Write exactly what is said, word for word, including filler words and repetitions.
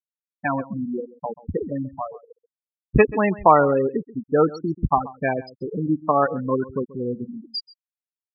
talent media called Pit Lane Parlay. Pit Lane Parlay is the go-to podcast for IndyCar and motorsport related news.